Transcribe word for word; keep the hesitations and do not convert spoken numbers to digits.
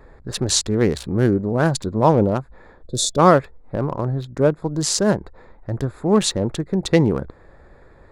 This mysterious mood lasted long enough to start him on his dreadful descent, and to force him to continue it.